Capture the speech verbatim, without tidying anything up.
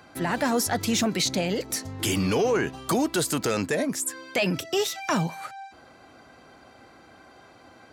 Lagerhaus punkt at schon bestellt? Genol, gut, dass du daran denkst. Denk ich auch.